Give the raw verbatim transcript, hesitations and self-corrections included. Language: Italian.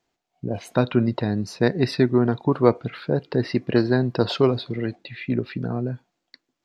La statunitense esegue una curva perfetta e si presenta sola sul rettifilo finale.